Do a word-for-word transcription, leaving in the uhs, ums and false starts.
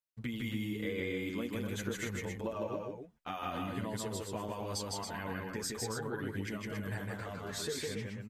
be a link in the description below. Uh, you can also follow us on our Discord, where you can jump in and have a conversation.